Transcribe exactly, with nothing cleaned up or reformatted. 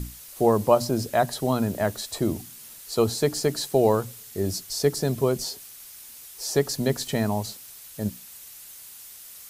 for buses X one and X two. So six six four is six inputs, six mix channels, and